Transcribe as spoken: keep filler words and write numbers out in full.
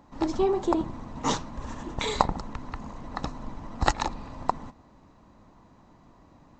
On the camera, kitty.